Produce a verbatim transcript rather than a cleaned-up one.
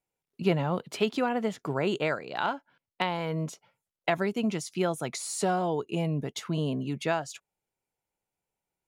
you know, take you out of this gray area, and everything just feels like so in between. You just